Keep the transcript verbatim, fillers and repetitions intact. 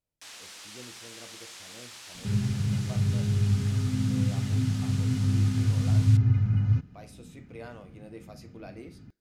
Πήγαινε η σέντρα που το ξανέ, πάει στο Σιπριάνο, γίνεται η φάση που λαλείς